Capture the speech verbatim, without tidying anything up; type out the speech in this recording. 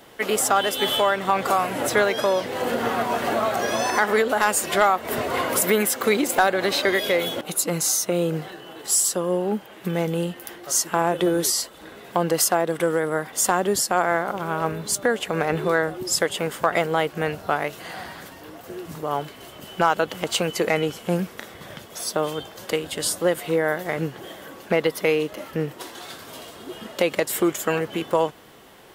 I already saw this before in Hong Kong. It's really cool. Every last drop is being squeezed out of the sugarcane. It's insane. So many sadhus on the side of the river. Sadhus are um, spiritual men who are searching for enlightenment by, well, not attaching to anything. So they just live here and meditate, and they get food from the people.